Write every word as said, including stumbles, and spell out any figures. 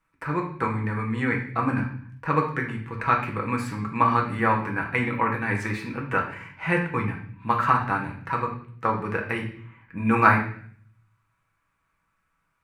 ꯊꯕꯛ ꯇꯧꯃꯤꯟꯅꯕ ꯃꯤꯑꯣꯏ ꯑꯃꯅ ꯊꯕꯛꯇꯒꯤ ꯄꯣꯊꯥꯈꯤꯕ ꯑꯃꯁꯨꯡ ꯃꯍꯥꯛ ꯌꯥꯎꯗꯅ ꯑꯩꯅ ꯑꯣꯔꯒꯅꯥꯏꯖꯦꯁꯟ ꯑꯗꯨꯗ ꯍꯦꯗ ꯑꯣꯏꯅ ꯃꯈꯥ ꯇꯥꯅ ꯊꯕꯛ ꯇꯧꯕꯗ ꯑꯩ ꯅꯨꯡꯉꯥꯏ꯫